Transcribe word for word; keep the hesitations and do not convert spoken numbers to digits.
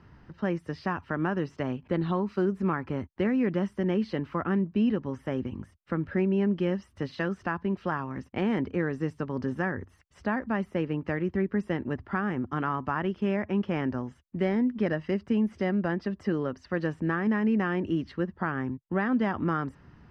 place to shop for Mother's Day than Whole Foods Market. They're your destination for unbeatable savings. From premium gifts to show-stopping flowers and irresistible desserts. Start by saving thirty-three percent with Prime on all body care and candles. Then get a fifteen stem bunch of tulips for just nine ninety-nine each with Prime. Round out Mom's